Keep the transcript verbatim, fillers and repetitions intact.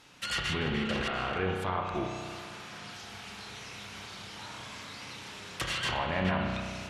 เมื่อมีปัญหาเรื่องฝ้าผุขอแนะนำ